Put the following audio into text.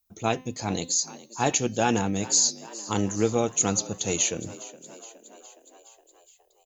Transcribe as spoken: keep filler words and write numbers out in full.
applied mechanics, hydrodynamics, and river transportation.